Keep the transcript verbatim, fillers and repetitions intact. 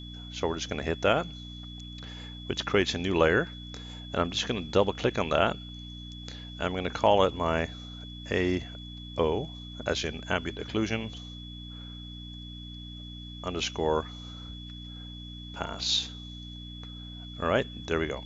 So we're just going to hit that, which creates a new layer. And I'm just going to double click on that. I'm going to call it my A O, as in ambient occlusion underscore pass. All right, there we go.